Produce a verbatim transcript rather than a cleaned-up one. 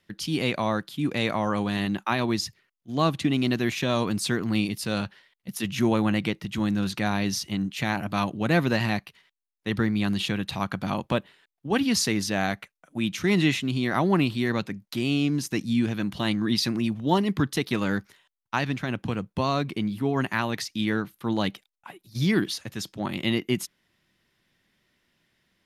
T A R Q A R O N. I always love tuning into their show, and certainly it's a it's a joy when I get to join those guys and chat about whatever the heck they bring me on the show to talk about. But what do you say, Zach? We transition here. I want to hear about the games that you have been playing recently. One in particular, I've been trying to put a bug in your and Alex's ear for like years at this point, and it, it's